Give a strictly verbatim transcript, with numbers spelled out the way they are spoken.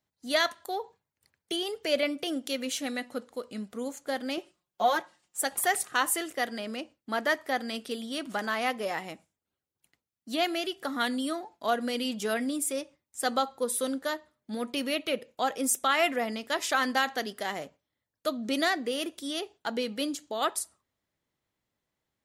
ये आपको tin parenting के विषय में खुद को इम्प्रूव करने और सक्सेस हासिल करने में मदद करने के लिए बनाया गया है। यह मेरी कहानियों और मेरी जर्नी से सबक को सुनकर मोटिवेटेड और इंस्पायर्ड रहने का शानदार तरीका है। तो बिना देर किए अभी बिंज पॉट्स